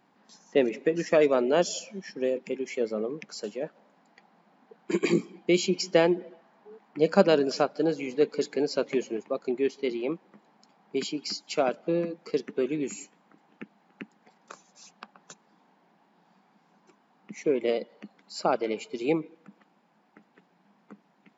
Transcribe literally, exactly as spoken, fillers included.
Demiş peluş hayvanlar. Şuraya peluş yazalım kısaca. beş x'ten ne kadarını sattınız? yüzde kırkını satıyorsunuz. Bakın göstereyim. beş x çarpı kırk bölü yüz. Şöyle sadeleştireyim.